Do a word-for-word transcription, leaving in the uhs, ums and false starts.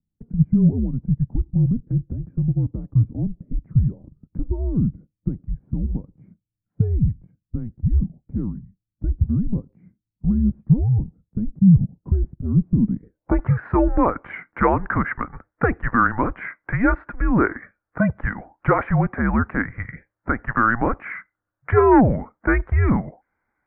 To the show, I want to take a quick moment and thank some of our backers on Patreon. Kazard, thank you so much. Sage, thank you. Carrie, thank you very much. Rhea Strong, thank you. Chris Parasoti, thank you so much. John Cushman, thank you very much. T S Tamile, thank you. Joshua Taylor Cahey, thank you very much. Joe, thank you.